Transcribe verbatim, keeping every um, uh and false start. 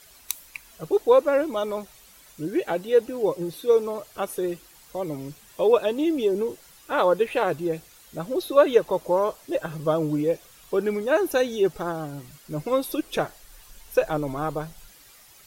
Afufuo barima no rewe adeɛ bi wɔ nsuo no ase hɔnom. Ɔwɔ ani mmienu a ɔde hwɛ adeɛ. N'ahosuo yɛ kɔkɔɔ ne ahabanwuiɛ. Onim nyansa yie paa. Ne ho nso twa sɛ anomaa aba.